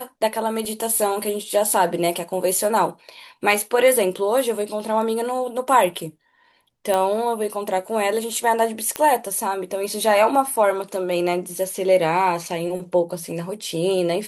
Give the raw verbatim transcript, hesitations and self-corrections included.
daquela meditação que a gente já sabe, né, que é convencional. Mas, por exemplo, hoje eu vou encontrar uma amiga no, no parque. Então, eu vou encontrar com ela, e a gente vai andar de bicicleta, sabe? Então, isso já é uma forma também, né, de desacelerar, sair um pouco assim da rotina,